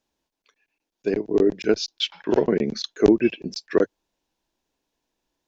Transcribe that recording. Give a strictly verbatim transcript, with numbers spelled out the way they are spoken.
They were just drawings, coded instructions.